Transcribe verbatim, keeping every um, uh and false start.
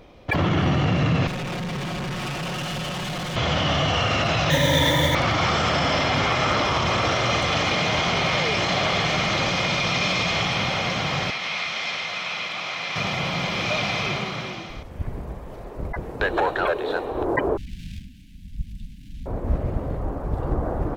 Network Edison.